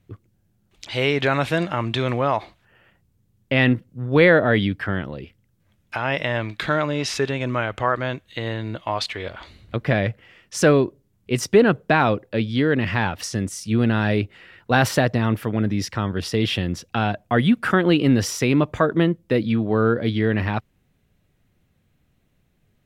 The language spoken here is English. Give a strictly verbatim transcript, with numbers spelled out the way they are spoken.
Hey, Jonathan. I'm doing well. And where are you currently? I am currently sitting in my apartment in Austria. Okay. So it's been about a year and a half since you and I last sat down for one of these conversations. Uh, are you currently in the same apartment that you were a year and a half?